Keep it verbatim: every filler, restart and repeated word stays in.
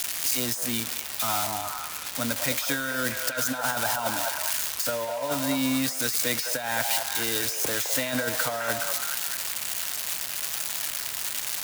is the um, when the picture does not have a helmet. So all of these, this big stack is their standard card.